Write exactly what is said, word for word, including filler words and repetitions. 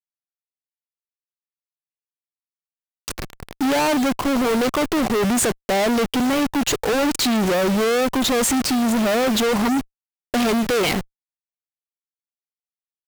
यार देखो, होने को तो हो भी सकता है, लेकिन नहीं, कुछ और चीज है। ये कुछ ऐसी चीज है जो हम पहनते हैं।